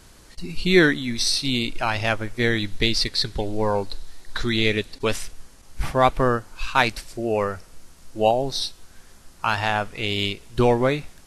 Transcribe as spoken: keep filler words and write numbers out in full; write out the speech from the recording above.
Here you see I have a very basic simple world created with proper height for walls. I have a doorway